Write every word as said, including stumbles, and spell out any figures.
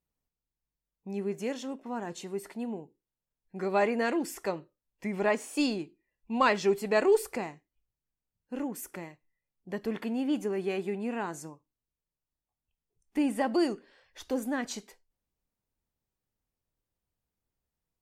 Не выдерживаю, поворачиваюсь к нему. «Говори на русском! Ты в России! Мать же у тебя русская?» «Русская. Да только не видела я ее ни разу». «Ты забыл, что значит...»